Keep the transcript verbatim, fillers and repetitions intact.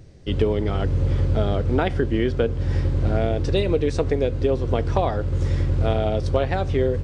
Doing uh, uh, knife reviews, but uh, today I'm going to do something that deals with my car. Uh, so what I have here